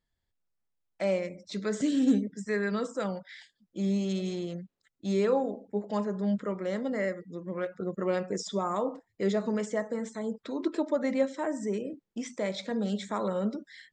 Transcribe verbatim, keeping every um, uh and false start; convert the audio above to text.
É, tipo assim, pra você ter noção. E, e eu, por conta de um problema, né, do, proble- do problema pessoal, eu já comecei a pensar em tudo que eu poderia fazer, esteticamente falando,